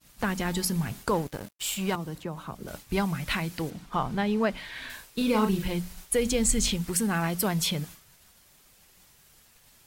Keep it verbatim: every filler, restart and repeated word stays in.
大家就是买够的需要的就好了，不要买太多。好，那因为医疗理赔这件事情不是拿来赚钱的，